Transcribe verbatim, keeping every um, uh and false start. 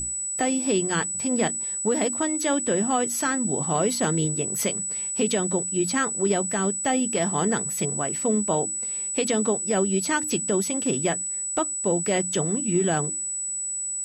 低氣壓聽日會喺昆州對開珊瑚海上面形成，氣象局預測會有較低嘅可能成為風暴。氣象局又預測直到星期日北部嘅總雨量